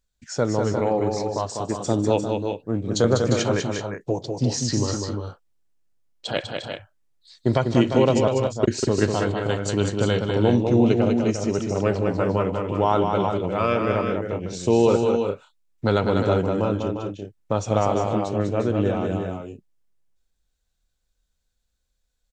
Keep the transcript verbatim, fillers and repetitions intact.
Pixel nove Pro, qua sta piazzando un'intelligenza artificiale fortissima. Cioè, cioè, cioè. Infatti, Infatti ora sarà questo che fa il prezzo del telefono, non più le caratteristiche, perché ormai come fai male uguali, bella fotocamera, bella processore, bella qualità dell'immagine, ma sarà la funzionalità delle A I.